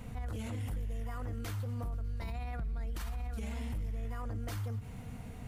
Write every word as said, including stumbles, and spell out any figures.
Yeah. Put it on and make him wanna marry me. Put it on and make him